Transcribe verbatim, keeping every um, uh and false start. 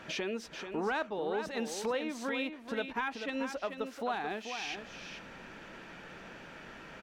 rebels in slavery to the passions of the flesh,